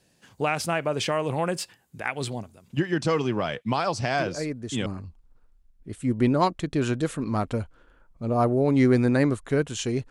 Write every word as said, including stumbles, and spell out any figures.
last night by the Charlotte Hornets, that was one of them. You're, you're totally right. Miles has... To aid this you know, man. If you be not, it is a different matter, and I warn you in the name of courtesy